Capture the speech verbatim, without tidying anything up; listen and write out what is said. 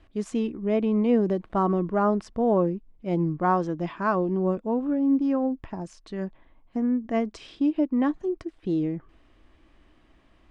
You see, Reddy knew that Farmer Brown's boy and Bowser the Hound were over in the Old Pasture, and that he had nothing to fear.